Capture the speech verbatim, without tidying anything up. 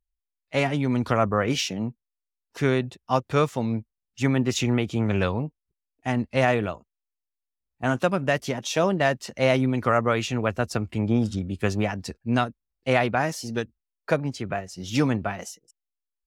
A I-human collaboration could outperform human decision-making alone and A I alone. And on top of that, he had shown that A I-human collaboration was not something easy because we had not A I biases, but cognitive biases, human biases.